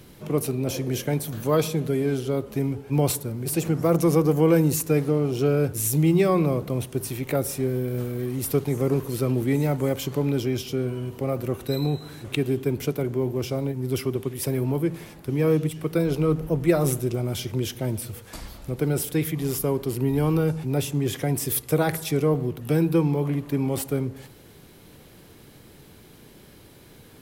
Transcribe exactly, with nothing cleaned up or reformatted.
procent naszych mieszkańców właśnie dojeżdża tym mostem. Jesteśmy bardzo zadowoleni z tego, że zmieniono tą specyfikację istotnych warunków zamówienia, bo ja przypomnę, że jeszcze ponad rok temu, kiedy ten przetarg był ogłaszany, nie doszło do podpisania umowy, to miały być potężne objazdy dla naszych mieszkańców. Natomiast w tej chwili zostało to zmienione. Nasi mieszkańcy w trakcie robót będą mogli tym mostem